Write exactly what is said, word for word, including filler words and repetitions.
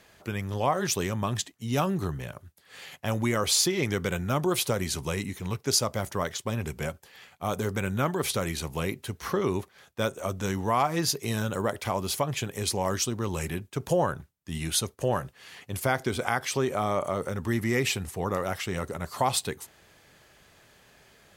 happening largely amongst younger men. And we are seeing, there have been a number of studies of late, you can look this up after I explain it a bit, uh, there have been a number of studies of late to prove that uh, the rise in erectile dysfunction is largely related to porn, the use of porn. In fact, there's actually uh, a, an abbreviation for it, or actually a, an acrostic